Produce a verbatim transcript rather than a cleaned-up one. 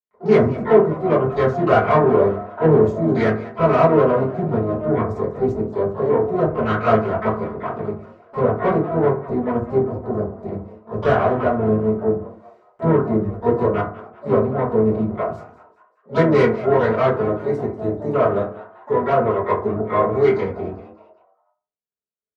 Miehet kolmekymmentä kilometriä syvään alueen Pohjois-Syyrian. Tällä alueella oli kymmeniä tuhansia kristittyjä, jotka joutui jättämään kaikilla pakenemaan. Eli heidän kodit tuhottiin, monet kirkot tuhottiin. Ja tää oli tämmöinen niin kuin Turkin tekemä pienimuotoinen invaasio. Menneen vuoden aikana kristittyjen tilanne tuon maailmanraportin mukaan heikentynyt.